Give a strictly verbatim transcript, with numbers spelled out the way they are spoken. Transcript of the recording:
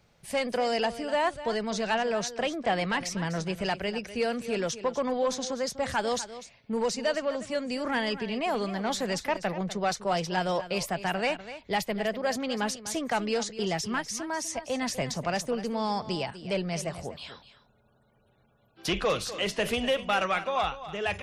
Centro de la ciudad podemos llegar a los treinta de máxima, nos dice la predicción, cielos poco nubosos o despejados, nubosidad de evolución diurna en el Pirineo, donde no se descarta algún chubasco aislado esta tarde, las temperaturas mínimas sin cambios y las máximas en ascenso para este último día del mes de junio. Chicos, este fin de barbacoa de la